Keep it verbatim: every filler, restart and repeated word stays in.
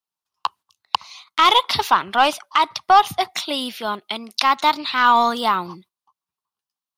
Ar y cyfan roedd adborth y cleifion yn gadarnhaol iawn.